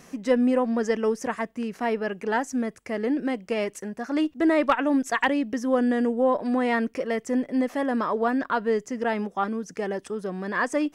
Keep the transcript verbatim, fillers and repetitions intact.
جميرهم مزلو سرحتي فايبر جلاس متكلن مجايت انتخلي بناي بعلوم صعري بزونن و مويان كلتن نفل مأوان أب تجراي مقانوز جلت أوزم من عسي